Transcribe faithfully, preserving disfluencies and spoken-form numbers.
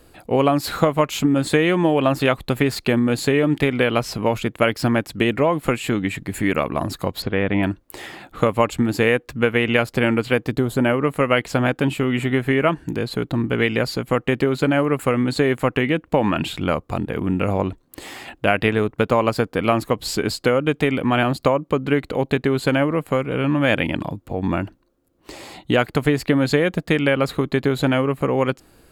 Ålands sjöfartsmuseum och Ålands jakt- och fiskemuseum tilldelas varsitt verksamhetsbidrag för tjugo tjugofyra av landskapsregeringen. Sjöfartsmuseet beviljas trehundratrettio tusen euro för verksamheten tjugo tjugofyra. Dessutom beviljas fyrtio tusen euro för museifartyget Pommerns löpande underhåll. Därtill utbetalas ett landskapsstöd till Mariannstad på drygt åttio tusen euro för renoveringen av Pommern. Jakt- och fiskemuseet tilldelas sjuttio tusen euro för året.